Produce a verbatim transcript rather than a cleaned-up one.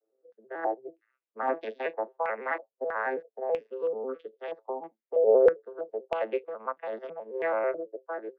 Mas de certa forma, claro, com o uso de conforto, você pode ter uma casa melhor, você pode